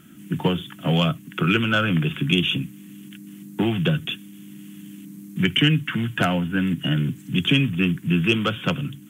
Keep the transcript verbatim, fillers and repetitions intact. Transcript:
because our preliminary investigation proved that between two thousand and between the December seventh